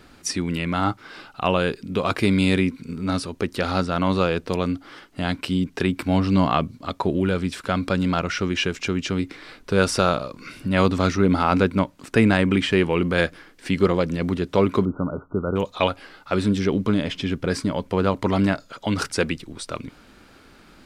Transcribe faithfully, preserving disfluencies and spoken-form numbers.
nemá, ale do akej miery nás opäť ťahá za nos a je to len nejaký trik možno, a ako uľaviť v kampani Marošovi Šefčovičovi, to ja sa neodvážujem hádať. No v tej najbližšej voľbe figurovať nebude, toľko by som ešte veril, ale aby som ti že úplne ešte že presne odpovedal, podľa mňa on chce byť ústavný.